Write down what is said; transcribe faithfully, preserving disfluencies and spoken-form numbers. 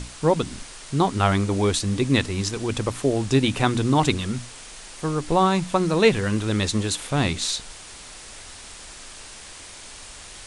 Robin, not knowing the worse indignities that were to befall did he come to Nottingham, for reply flung the letter into the messenger's face.